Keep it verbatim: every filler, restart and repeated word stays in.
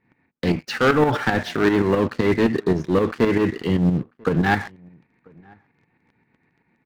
A turtle hatchery located is located in Bannack.